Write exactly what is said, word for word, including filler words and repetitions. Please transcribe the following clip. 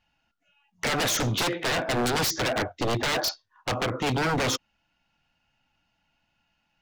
Cada subjecte administra activitats a partir d'un dels